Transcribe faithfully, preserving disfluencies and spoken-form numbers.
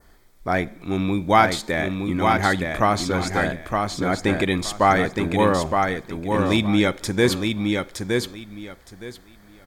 Like when we watch like, that, we you know, and how you process you know, that, how you process you know, I think that, it inspired I think the world, it inspired the world, and lead me up to this, lead me up to this, lead me up to this.